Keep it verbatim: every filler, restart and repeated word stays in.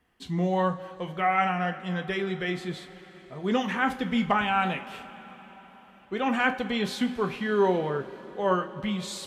more of God on our, in a daily basis. Uh, we don't have to be bionic. We don't have to be a superhero or, or be